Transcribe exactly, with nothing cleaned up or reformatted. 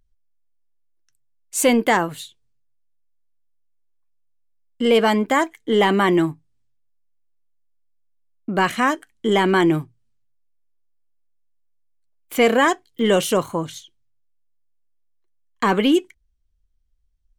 Sentaos. Levantad la mano. Bajad la mano. Cerrad los ojos. Abrid